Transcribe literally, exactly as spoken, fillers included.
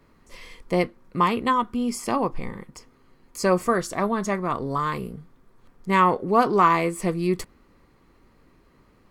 that might not be so apparent. So first, I want to talk about lying. Now, what lies have you told?